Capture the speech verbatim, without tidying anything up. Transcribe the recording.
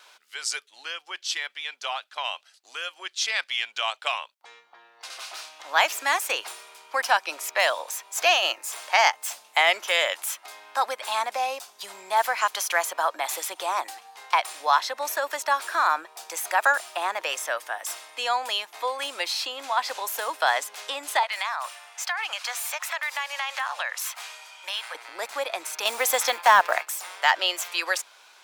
Visit live with champion dot com. live with champion dot com. Life's messy. We're talking spills, stains, pets, and kids. But with Anababe, you never have to stress about messes again. At washable sofas dot com, discover Anababe sofas, the only fully machine-washable sofas inside and out, starting at just six hundred ninety-nine dollars. Made with liquid and stain-resistant fabrics. That means fewer